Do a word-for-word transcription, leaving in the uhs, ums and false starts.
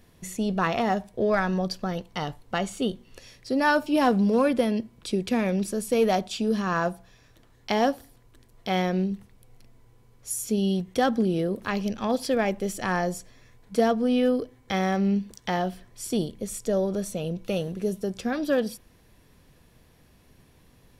C by F, or I'm multiplying F by C. So now if you have more than two terms, let's say that you have F M C W, I can also write this as W M F C. It's still the same thing because the terms are the